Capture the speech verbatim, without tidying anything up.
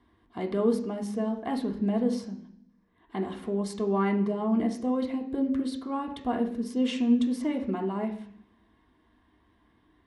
I dosed myself as with medicine, and I forced the wine down as though it had been prescribed by a physician to save my life.